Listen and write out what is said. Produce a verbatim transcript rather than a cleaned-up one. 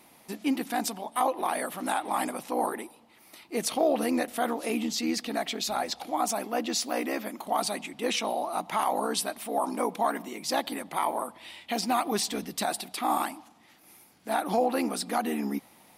an indefensible outlier from that line of authority. It's holding that federal agencies can exercise quasi-legislative and quasi-judicial uh, powers that form no part of the executive power has not withstood the test of time. That holding was gutted and re-